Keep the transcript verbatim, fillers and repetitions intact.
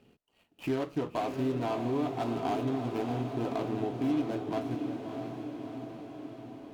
Giorgio Bassi nahm nur an einem Rennen zur Automobil-Weltmeisterschaft teil.